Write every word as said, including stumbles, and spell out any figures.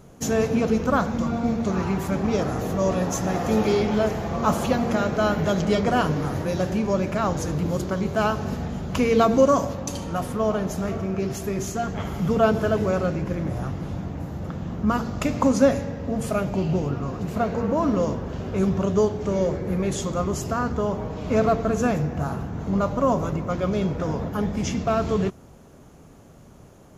Il ritratto appunto dell'infermiera Florence Nightingale affiancata dal diagramma relativo alle cause di mortalità che elaborò la Florence Nightingale stessa durante la guerra di Crimea. Ma che cos'è un francobollo? Il francobollo è un prodotto emesso dallo Stato e rappresenta una prova di pagamento anticipato del